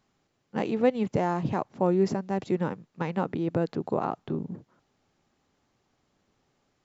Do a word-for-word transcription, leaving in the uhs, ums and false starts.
like even if there are help for you sometimes you not might not be able to go out to